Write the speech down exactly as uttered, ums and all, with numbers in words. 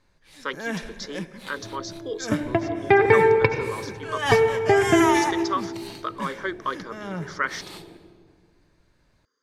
Thank you to the team and to my support circle for all the help over the last few months. It's been tough, but I hope I can be refreshed